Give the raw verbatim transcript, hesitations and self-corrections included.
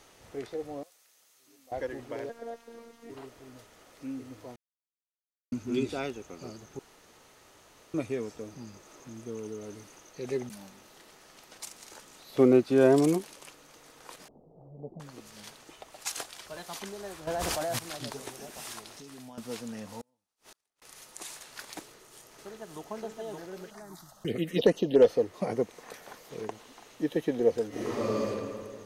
प्रेशरमुळे हे होतं जवळजवळ सोन्याची आहे म्हणून महत्वाचं नाही हो. इथं छिद्र असेल, आता इथं छिद्र असेल.